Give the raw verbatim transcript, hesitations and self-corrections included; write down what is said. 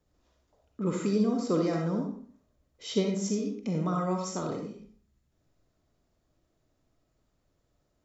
Rufino Soliano, Shen Xi and Maarof Salleh.